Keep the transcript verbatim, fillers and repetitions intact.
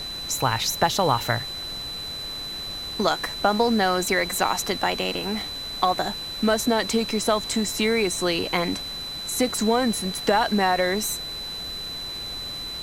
slash special offer. Look, Bumble knows you're exhausted by dating. All the must not take yourself too seriously and six one since that matters.